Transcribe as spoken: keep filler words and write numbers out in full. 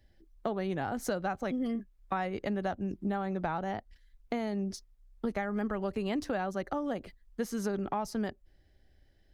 Elena. So that's like mm-hmm. I ended up knowing about it. And like I remember looking into it, I was like, oh, like this is an awesome